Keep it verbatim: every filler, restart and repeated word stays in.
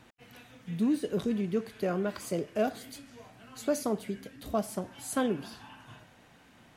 douze rue du Docteur Marcel Hurst, soixante-huit, trois cents, Saint-Louis